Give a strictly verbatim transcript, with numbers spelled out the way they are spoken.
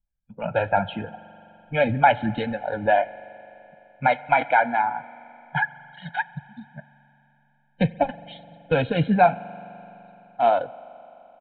不能再上去了，因为你是卖时间的嘛，对不对？卖卖肝啊，对，所以事实上，呃，